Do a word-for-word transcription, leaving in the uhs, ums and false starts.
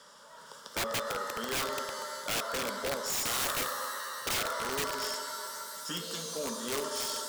Fica tranquilo, tá? Tenha um bom sábado para todos, fiquem com Deus.